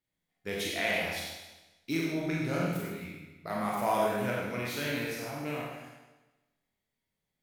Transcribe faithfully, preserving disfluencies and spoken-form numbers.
that you ask, it will be done for you by my Father in heaven. What he's saying is, I'm gonna